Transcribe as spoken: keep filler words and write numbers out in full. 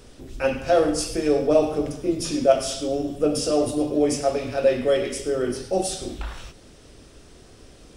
and parents feel welcomed into that school, themselves not always having had a great experience of school.